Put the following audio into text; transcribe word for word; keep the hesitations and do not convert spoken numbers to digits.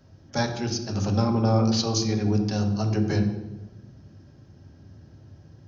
factors and the phenomena associated with them underpin